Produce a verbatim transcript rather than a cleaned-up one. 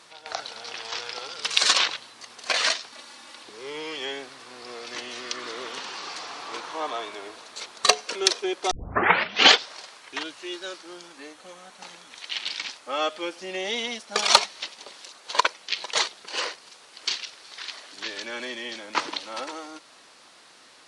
Ne fais pas. Je suis un peu décontent, un peu sinistre.